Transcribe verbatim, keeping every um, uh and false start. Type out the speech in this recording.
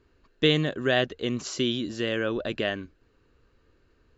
Bin read in C zero again.